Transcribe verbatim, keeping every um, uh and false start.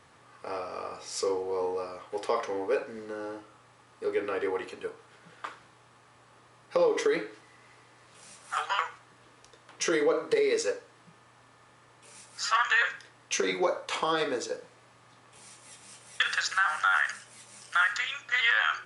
Uh, so we'll uh, we'll talk to him a bit, and uh, you'll get an idea what he can do. Hello, Tree. Hello. Tree, what day is it? Sunday. Tree, what time is it? It is now nine nineteen p m